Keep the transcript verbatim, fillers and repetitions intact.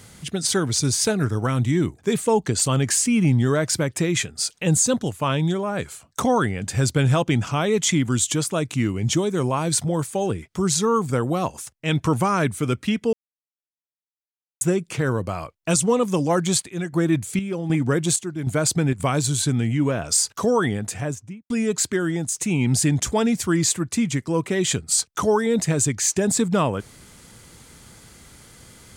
Management services centered around you. They focus on exceeding your expectations and simplifying your life. Corient has been helping high achievers just like you enjoy their lives more fully, preserve their wealth, and provide for the people they care about. As one of the largest integrated fee-only registered investment advisors in the U S, Corient has deeply experienced teams in twenty-three strategic locations. Corient has extensive knowledge